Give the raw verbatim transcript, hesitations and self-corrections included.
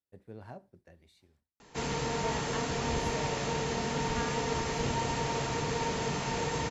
that will help with that issue.